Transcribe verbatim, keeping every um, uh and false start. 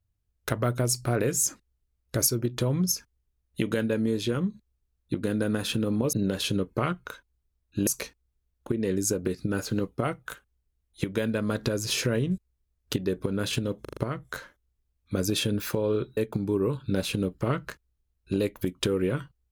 Kabaka's Palace, Kasubi Tombs, Uganda Museum, Uganda National Mosque National Park, Queen Elizabeth National Park, Uganda Martyrs Shrine, Kidepo National Park, Musician Fall Ekmburo National Park, Lake Victoria,